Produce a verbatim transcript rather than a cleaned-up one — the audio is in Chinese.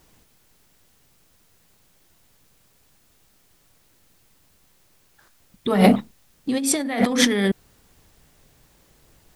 对，因为现在都是